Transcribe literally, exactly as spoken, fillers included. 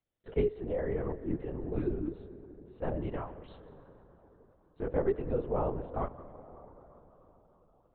case scenario, you can lose seventy dollars. So if everything goes well in the stock